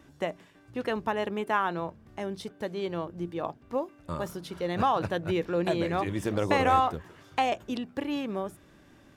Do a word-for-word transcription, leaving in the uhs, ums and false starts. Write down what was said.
più che un palermitano è un cittadino di Pioppo, ah. questo ci tiene molto a dirlo Nino, eh beh, mi sembra però corretto. È il primo